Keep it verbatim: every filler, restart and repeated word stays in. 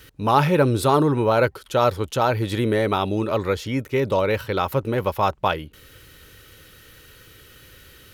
ماہ رمضان المبارک چار سو چار ہجری میں مامون الرشید کے دورِ خلافت میں وفات پائی۔